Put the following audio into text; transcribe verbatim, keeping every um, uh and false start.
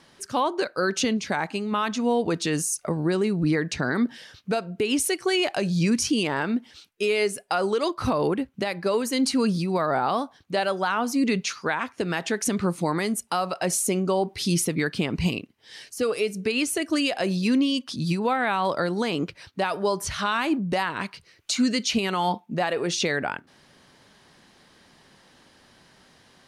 It's called the Urchin Tracking Module, which is a really weird term, but basically a U T M is a little code that goes into a U R L that allows you to track the metrics and performance of a single piece of your campaign. So it's basically a unique U R L or link that will tie back to the channel that it was shared on.